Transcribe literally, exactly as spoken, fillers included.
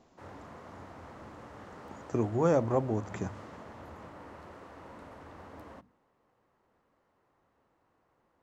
другой обработки.